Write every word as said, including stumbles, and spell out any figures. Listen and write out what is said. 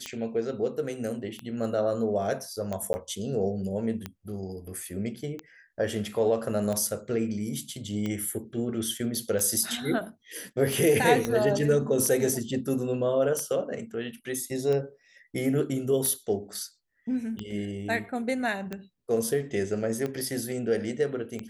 assistir uma coisa boa, também não deixe de mandar lá no WhatsApp uma fotinho ou o nome do, do, do filme que a gente coloca na nossa playlist de futuros filmes para assistir, porque Tá a gente joia. não consegue assistir tudo numa hora só, né? Então a gente precisa ir indo aos poucos. Tá E combinado. com certeza, mas eu preciso indo ali, Débora, eu tenho que